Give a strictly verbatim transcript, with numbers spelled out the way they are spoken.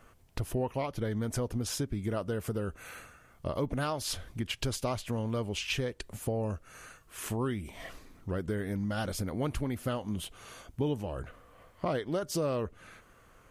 to four o'clock today, Men's Health of Mississippi. Get out there for their uh, open house. Get your testosterone levels checked for free right there in Madison at one twenty Fountains Boulevard. All right, let's uh,